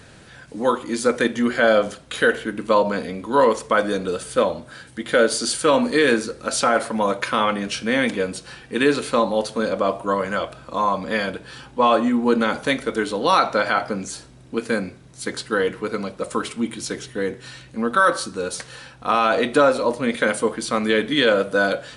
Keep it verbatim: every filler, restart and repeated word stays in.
work is that they do have character development and growth by the end of the film, because this film is, aside from all the comedy and shenanigans, it is a film ultimately about growing up. Um, and while you would not think that there's a lot that happens within sixth grade, within like the first week of sixth grade in regards to this, uh, it does ultimately kind of focus on the idea that